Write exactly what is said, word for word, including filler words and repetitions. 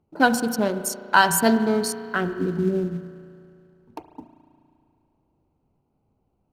Constituents are cellulose and lignin.